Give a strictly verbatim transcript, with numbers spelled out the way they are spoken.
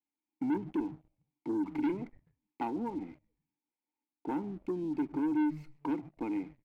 mutuo, pulcrior, pauone, quantum decoris corpore